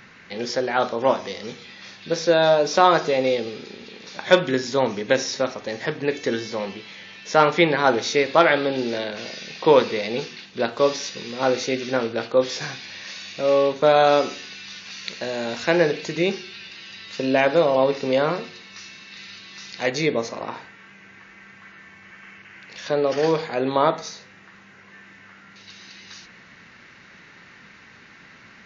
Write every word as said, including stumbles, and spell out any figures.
يعني بس العاب رعب يعني، بس صارت يعني حب للزومبي بس فقط، يعني نحب نقتل الزومبي. صار فينا هذا الشيء طبعا من كود يعني بلاك اوبس، هذا الشيء جبناه من بلاك اوبس. ف خلنا نبتدي في اللعبة وراويكم اياها، عجيبة صراحة. خلنا نروح على المابس.